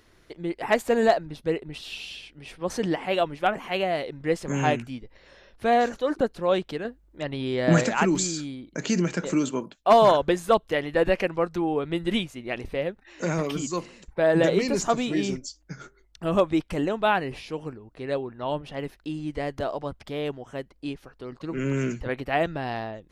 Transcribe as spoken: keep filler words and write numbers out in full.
م- حاسس انا لا مش بر... مش مش واصل لحاجه او مش بعمل حاجه امبرسيف او حاجه امم جديده. فرحت قلت اتراي كده يعني، آه، ومحتاج فلوس، عندي. اكيد محتاج فلوس برضه. اه بالظبط، يعني ده ده كان برضو من ريزن يعني، فاهم. اه اكيد. بالظبط. ده فلقيت مينست اوف اصحابي ايه، ريزونز. هو بيتكلموا بقى عن الشغل وكده، وان هو مش عارف ايه ده ده قبض كام وخد ايه. فرحت قلت لهم امم طب يا جدعان، ما